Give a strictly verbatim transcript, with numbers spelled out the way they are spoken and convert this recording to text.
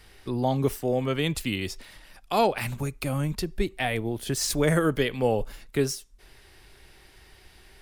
longer form of interviews. Oh, and we're going to be able to swear a bit more because